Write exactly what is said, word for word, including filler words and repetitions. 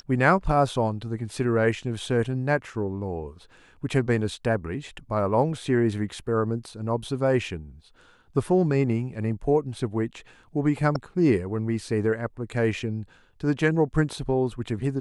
We now pass on to the consideration of certain natural laws, which have been established by a long series of experiments and observations, the full meaning and importance of which will become clear when we see their application to the general principles which have hitherto